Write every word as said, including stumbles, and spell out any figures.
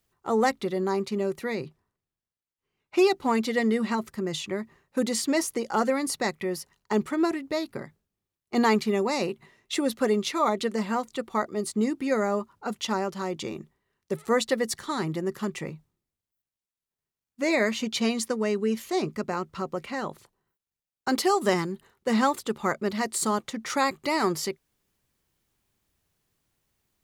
elected in nineteen oh three. He appointed a new health commissioner who dismissed the other inspectors and promoted Baker. In nineteen oh eight, she was put in charge of the health department's new Bureau of Child Hygiene, the first of its kind in the country. There, she changed the way we think about public health. Until then, the health department had sought to track down sick